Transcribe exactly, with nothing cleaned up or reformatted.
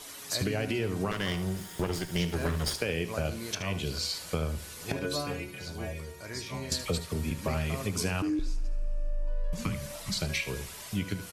So the idea of running, what does it mean to run a state? That changes the state in a way it's supposed to lead by example, essentially. You could